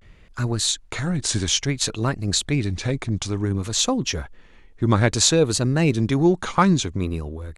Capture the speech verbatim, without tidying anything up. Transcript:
I was carried through the streets at lightning speed and taken to the room of a soldier, whom I had to serve as a maid and do all kinds of menial work.